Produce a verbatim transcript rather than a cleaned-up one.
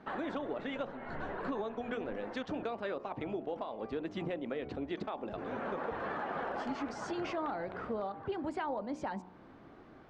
我跟你说，我是一个很客观公正的人，就冲刚才有大屏幕播放，我觉得今天你们也成绩差不了。其实新生儿科并不像我们想。